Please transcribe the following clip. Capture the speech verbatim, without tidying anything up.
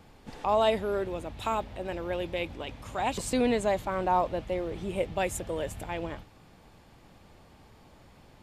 All I heard was a pop and then a really big like crash. As soon as I found out that they were he hit bicyclists, I went,